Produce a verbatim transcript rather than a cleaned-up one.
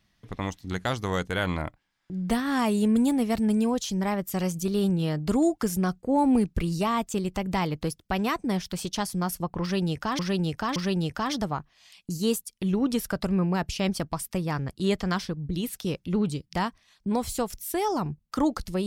Потому что для каждого это реально... Да, и мне, наверное, не очень нравится разделение друг, знакомый, приятель и так далее. То есть понятно, что сейчас у нас в окружении, окружении, окружении каждого есть люди, с которыми мы общаемся постоянно, и это наши близкие люди, да, но все в целом, круг твоих